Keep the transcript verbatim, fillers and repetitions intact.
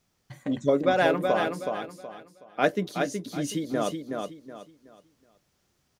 You talked about Adam Fox. I think he's, I think he's heating up.